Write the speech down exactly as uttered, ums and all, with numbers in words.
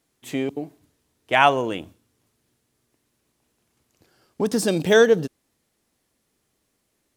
to Galilee. With this imperative